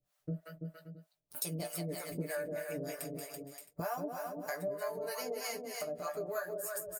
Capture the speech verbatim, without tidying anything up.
In the computer, well, I don't know what it is, but I hope it works.